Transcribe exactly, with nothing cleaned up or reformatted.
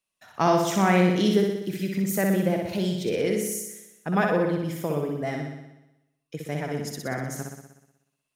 I'll try and either, if you can send me their pages, I might already be following them if they have Instagram and stuff.